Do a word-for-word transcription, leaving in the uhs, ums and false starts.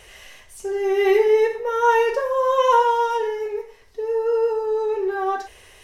Sleep, my darling, do not